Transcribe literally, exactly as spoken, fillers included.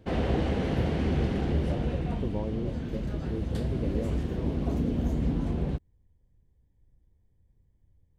The volume is just as good as everybody else.